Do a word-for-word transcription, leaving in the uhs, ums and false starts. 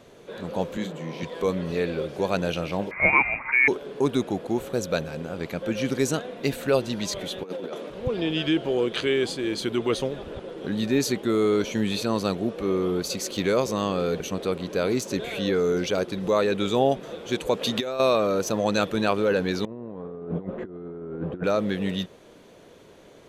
Donc en plus du jus de pomme, miel, guarana, gingembre, eau de coco, fraise, banane, avec un peu de jus de raisin et fleurs d'hibiscus pour les couleurs. Comment il y a une idée pour créer ces, ces deux boissons? L'idée, c'est que je suis musicien dans un groupe euh, Six Killers, hein, euh, chanteur-guitariste, et puis euh, j'ai arrêté de boire il y a deux ans. J'ai trois petits gars, euh, ça me rendait un peu nerveux à la maison, euh, donc euh, de là m'est venue l'idée.